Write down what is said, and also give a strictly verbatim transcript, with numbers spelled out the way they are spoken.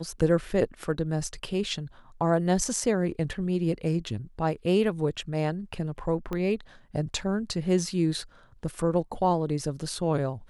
that are fit for domestication are a necessary intermediate agent by aid of which man can appropriate and turn to his use the fertile qualities of the soil.